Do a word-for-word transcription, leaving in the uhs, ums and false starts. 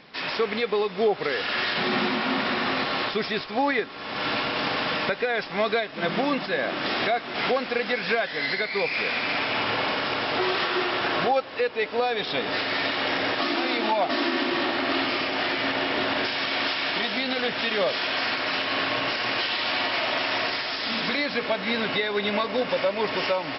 Чтобы не было гофры, существует такая вспомогательная функция, как контрдержатель заготовки. Вот этой клавишей мы его придвинули вперед. Ближе подвинуть я его не могу, потому что там